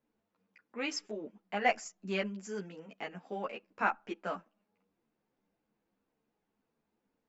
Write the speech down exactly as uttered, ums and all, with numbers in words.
Grace Fu, Alex Yam Ziming, and Ho Ek Pak Peter.